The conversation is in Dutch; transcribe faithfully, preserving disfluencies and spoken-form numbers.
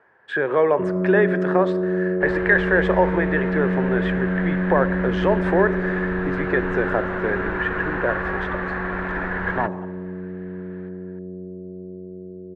Roland Kleven te gast. Hij is de kerstverse algemeen directeur van circuitpark Zandvoort. Dit weekend gaat het nieuwe seizoen daar van start. Lekker knallen.